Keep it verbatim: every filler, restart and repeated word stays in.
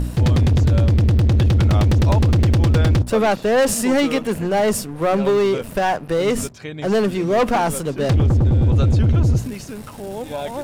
Und ähm, ich bin abends auch im Evoland. So about this, see how you get this nice rumbly fat bass, and then if you low pass it a bit. Unser Zyklus ist nicht synchron.